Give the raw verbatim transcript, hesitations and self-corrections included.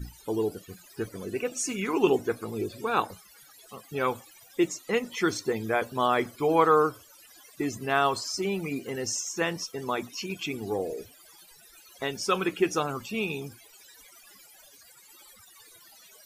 a little bit differently. They get to see you a little differently as well. Uh, you know, it's interesting that my daughter is now seeing me in a sense in my teaching role. And some of the kids on her team